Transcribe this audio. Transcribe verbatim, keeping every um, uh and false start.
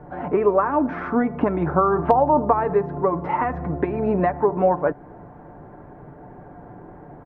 A loud shriek can be heard, followed by this grotesque baby necromorph